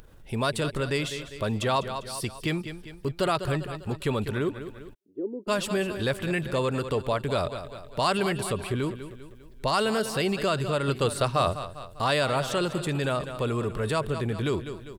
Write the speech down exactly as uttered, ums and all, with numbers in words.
హిమాచల్ ప్రదేశ్, పంజాబ్, సిక్కిం, ఉత్తరాఖండ్ ముఖ్యమంత్రులు, జమ్మూ కాశ్మీర్ లెఫ్టినెంట్ గవర్నర్తో పాటుగా పార్లమెంటు సభ్యులు, పాలన, సైనిక అధికారులతో సహా ఆయా రాష్ట్రాలకు చెందిన పలువురు ప్రజాప్రతినిధులు